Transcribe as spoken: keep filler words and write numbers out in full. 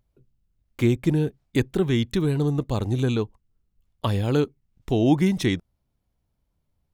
കേക്കിന് എത്ര വെയിറ്റ് വേണമെന്ന് പറഞ്ഞില്ലല്ലോ. അയാള് പോവുകേം ചെയ്തു.